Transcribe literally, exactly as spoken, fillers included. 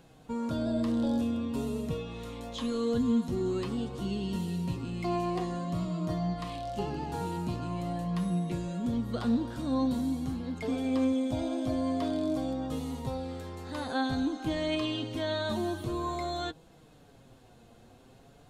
chôn vùi kỷ niệm, kỷ niệm đường vắng không tên. Hàng cây cao vút